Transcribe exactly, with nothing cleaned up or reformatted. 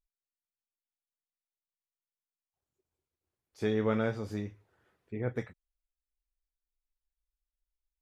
Sí, bueno, eso sí. Fíjate que